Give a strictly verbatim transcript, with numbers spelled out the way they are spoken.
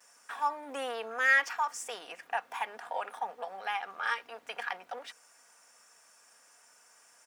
ห้องดีมากชอบสีแบบแพนโทนของโรงแรมมากจริงๆค่ะนี่ต้อง